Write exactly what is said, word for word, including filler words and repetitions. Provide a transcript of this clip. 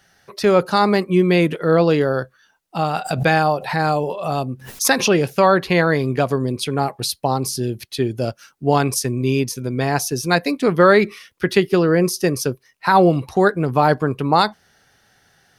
To a comment you made earlier uh, about how um, essentially authoritarian governments are not responsive to the wants and needs of the masses. And I think to a very particular instance of how important a vibrant democracy